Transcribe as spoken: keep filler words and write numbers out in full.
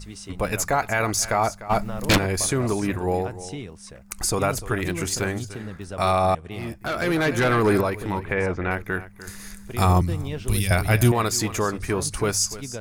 but it's got Adam Scott, and I assume the lead role, so that's pretty interesting. Uh, I mean, I generally like him okay as an actor. Um, but yeah, I do want to see Jordan Peele's twist